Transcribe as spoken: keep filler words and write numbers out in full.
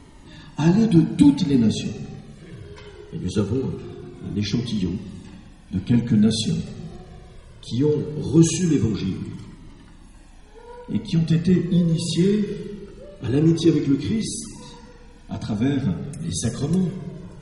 Allez de toutes les nations. Et nous avons un échantillon de quelques nations qui ont reçu l'Évangile et qui ont été initiées à l'amitié avec le Christ à travers les sacrements,